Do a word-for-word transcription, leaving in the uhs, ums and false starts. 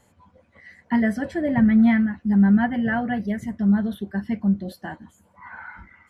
A las ocho de la mañana, la mamá de Laura ya se ha tomado su café con tostadas.